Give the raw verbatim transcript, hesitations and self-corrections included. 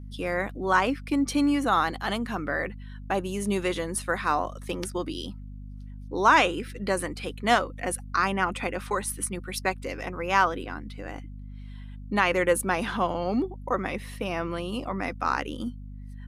Here, life continues on unencumbered by these new visions for how things will be. Life doesn't take note as I now try to force this new perspective and reality onto it. Neither does my home or my family or my body.